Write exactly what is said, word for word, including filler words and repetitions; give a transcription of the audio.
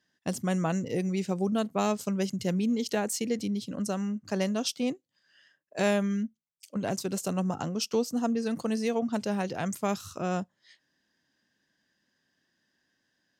als mein Mann irgendwie verwundert war, von welchen Terminen ich da erzähle, die nicht in unserem Kalender stehen. Ähm, und als wir das dann nochmal angestoßen haben, die Synchronisierung, hat er halt einfach äh,